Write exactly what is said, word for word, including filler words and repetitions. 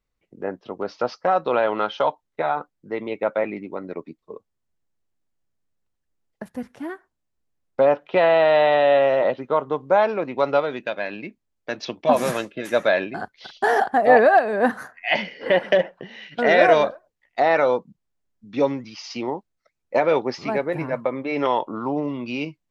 Dentro questa scatola è una ciocca dei miei capelli di quando ero piccolo. Perché? Perché è il ricordo bello di quando avevo i capelli. Penso un po' avevo anche i capelli. Eh, ero, ero biondissimo e avevo questi Ma capelli da dai. bambino lunghi